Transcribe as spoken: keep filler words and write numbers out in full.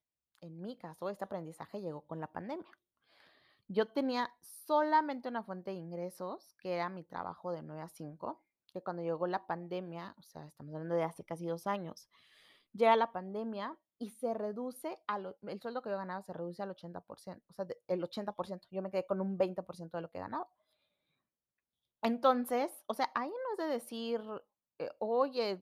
En mi caso, este aprendizaje llegó con la pandemia. Yo tenía solamente una fuente de ingresos, que era mi trabajo de nueve a cinco, que cuando llegó la pandemia, o sea, estamos hablando de hace casi dos años, llega la pandemia y se reduce, a lo, el sueldo que yo ganaba se reduce al ochenta por ciento, o sea, el ochenta por ciento. Yo me quedé con un veinte por ciento de lo que ganaba. Entonces, o sea, ahí no es de decir, eh, oye,